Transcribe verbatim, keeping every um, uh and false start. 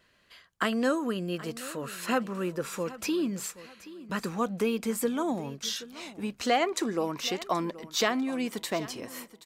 I know we need it for February the fourteenth, but what date is the launch? We plan to launch it on January the twentieth.